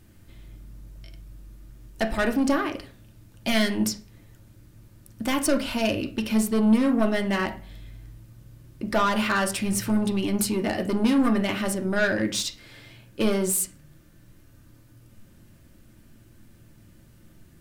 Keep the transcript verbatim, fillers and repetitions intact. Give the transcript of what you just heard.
a part of me died. And that's okay, because the new woman that God has transformed me into, the, the new woman that has emerged, is